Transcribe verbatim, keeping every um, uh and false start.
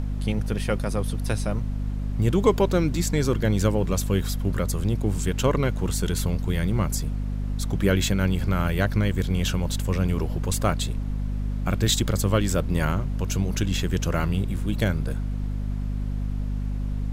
King, który się okazał sukcesem. Niedługo potem Disney zorganizował dla swoich współpracowników wieczorne kursy rysunku i animacji. Skupiali się na nich na jak najwierniejszym odtworzeniu ruchu postaci. Artyści pracowali za dnia, po czym uczyli się wieczorami i w weekendy.